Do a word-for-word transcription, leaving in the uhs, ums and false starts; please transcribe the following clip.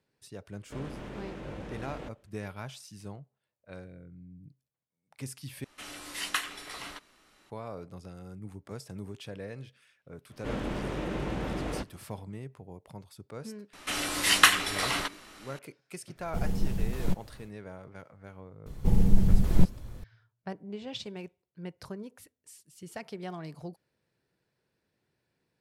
Il y a plein de choses. Oui. Et là, hop, D R H, six ans. Euh, qu'est-ce qui fait quoi dans un nouveau poste, un nouveau challenge? euh, Tout à l'heure, tu aussi te former pour prendre ce poste. Mm. Voilà, qu'est-ce qui t'a attiré, entraîné vers, vers, vers, euh, vers ce poste? Bah, déjà, chez Medtronic, c'est ça qui est bien dans les gros